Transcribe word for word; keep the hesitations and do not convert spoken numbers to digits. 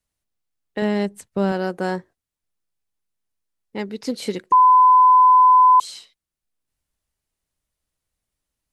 Evet bu arada. Ya bütün çürük